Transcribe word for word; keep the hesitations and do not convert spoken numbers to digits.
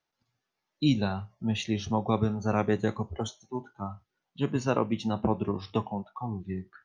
"Ile, myślisz, mogłabym zarabiać jako prostytutka, żeby zarobić na podróż dokądkolwiek?"